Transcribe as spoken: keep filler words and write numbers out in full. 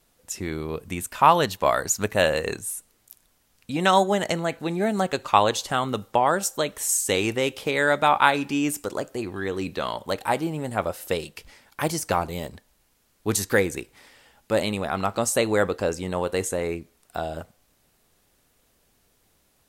to these college bars because, you know, when and like when you're in like a college town, the bars like say they care about I Ds, but like they really don't. Like I didn't even have a fake. I just got in, which is crazy. But anyway, I'm not gonna say where because you know what they say. Uh,